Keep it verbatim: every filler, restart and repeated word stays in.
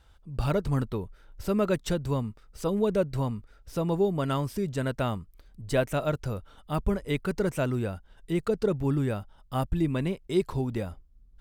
भारत म्हणतो, समगच्छध्वं संवदध्वं समवो मनांसि जनताम् ज्याचा अर्थ आपण एकत्र चालूया, एकत्र बोलूया, आपली मने एक होऊ द्या.